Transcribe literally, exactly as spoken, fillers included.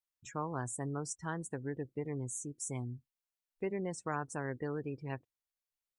control us, and most times the root of bitterness seeps in. Bitterness robs our ability to have